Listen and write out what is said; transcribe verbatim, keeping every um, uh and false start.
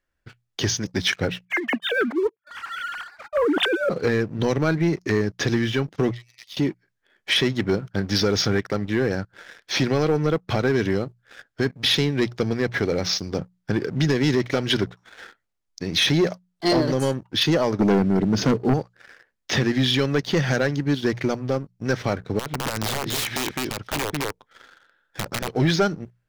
Kesinlikle çıkar. Eee, normal bir, eee, televizyon programındaki şey gibi, hani, dizi arasına reklam giriyor ya, firmalar onlara para veriyor ve bir şeyin reklamını yapıyorlar aslında. Hani, bir nevi reklamcılık. Eee, şeyi Evet. anlamam, şeyi algılayamıyorum. Mesela o televizyondaki herhangi bir reklamdan ne farkı var? Bence hiçbir farkı yok. Ha, hani, o yüzden